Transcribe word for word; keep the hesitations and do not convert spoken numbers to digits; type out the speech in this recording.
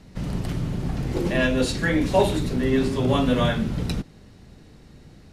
And the string closest to me is the one that I'm